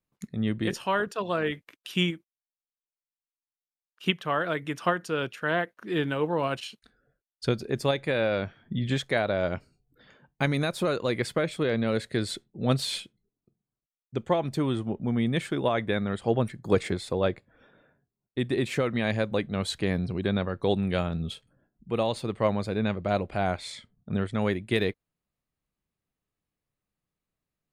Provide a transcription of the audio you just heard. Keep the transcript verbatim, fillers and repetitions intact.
and you'd be. It's hard to like keep keep tar like it's hard to track in Overwatch. So it's it's like a you just gotta. I mean that's what like especially I noticed because once the problem too is when we initially logged in there was a whole bunch of glitches. So like it it showed me I had like no skins and we didn't have our golden guns, but also the problem was I didn't have a battle pass and there was no way to get it.